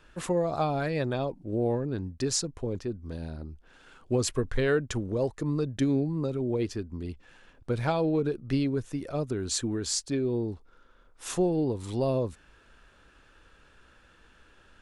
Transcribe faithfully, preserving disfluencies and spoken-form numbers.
For I, an outworn and disappointed man, was prepared to welcome the doom that awaited me, but how would it be with the others who were still full of love